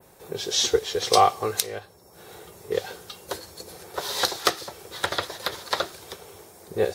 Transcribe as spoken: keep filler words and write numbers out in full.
Let's just switch this light on here. Yeah. Yeah,